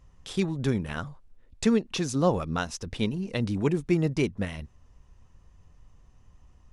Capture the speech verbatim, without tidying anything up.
He will do now. Two inches lower, Master Penny, and he would have been a dead man.